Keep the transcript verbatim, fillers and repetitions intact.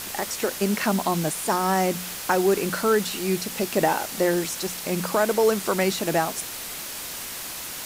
extra income on the side, I would encourage you to pick it up. There's just incredible information about